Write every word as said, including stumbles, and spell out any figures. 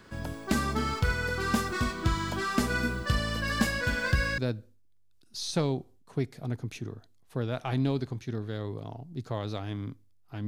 That so quick on a computer. For that, I know the computer very well because I'm I'm